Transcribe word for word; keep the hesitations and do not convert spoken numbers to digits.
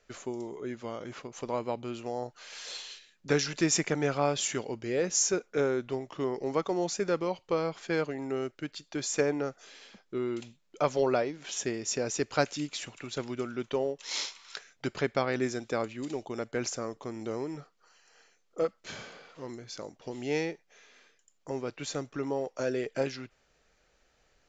Il faut, il va, il faut- faudra avoir besoin d'ajouter ces caméras sur O B S. Euh, donc, euh, on va commencer d'abord par faire une petite scène euh, avant live. C'est, c'est assez pratique, surtout ça vous donne le temps de préparer les interviews. Donc, on appelle ça un countdown. Hop, on met ça en premier. On va tout simplement aller ajouter